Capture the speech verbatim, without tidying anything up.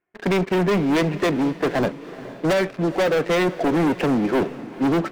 스크린필드 유엔지 때 미국 대사는 이날 중국과 러시아의 고비 요청 이후 미국